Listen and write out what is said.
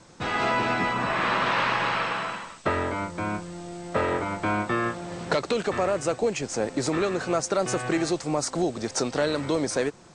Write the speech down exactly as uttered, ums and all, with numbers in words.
Как только парад закончится, изумленных иностранцев привезут в Москву, где в Центральном доме Совета